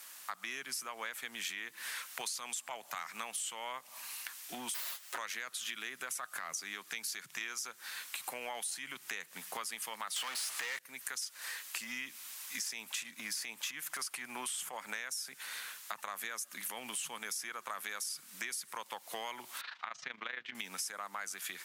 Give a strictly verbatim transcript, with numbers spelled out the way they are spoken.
saberes da U F M G, possamos pautar não só os projetos de lei dessa casa, e eu tenho certeza que com o auxílio técnico, com as informações técnicas que, e, cienti, e científicas que nos fornece através, e vão nos fornecer através desse protocolo, a Assembleia de Minas será mais efetiva.